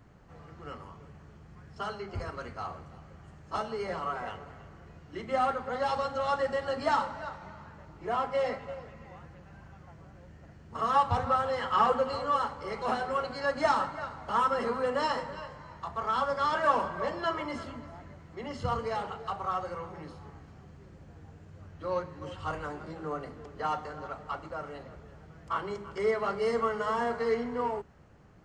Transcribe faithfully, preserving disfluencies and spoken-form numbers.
විකුණනවා. සල්ලි ටික ඇමරිකාවට. සල්ලි ඒ හරහා යනවා. ලිබියාවට ප්‍රජාතන්ත්‍රවාදය දෙන්න ගියා. ඉරාකේ මහා පරිමාණයේ ආයුධ දිනනවා ඒක හොයන්න ඕනේ කියලා ගියා. තාම හෙව්වේ නැහැ. අපරාධකාරයෝ මෙන්න මිනිස්සු මිනිස් වර්ගයාට අපරාධ කරන මිනිස්සු. ජෝර්ජ් බුෂ් හරිනම් ඉන්නෝනේ ජාත්‍යන්තර අධිකරණයේ. අනිත් ඒ වගේම නායකයෝ ඉන්නෝ